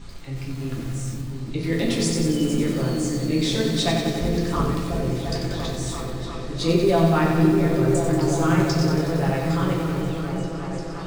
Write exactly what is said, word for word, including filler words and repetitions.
and convenience. If you're interested in these earbuds, make sure to check the pinned comment for the effective purchase. The J B L five B earbuds are designed to deliver that iconic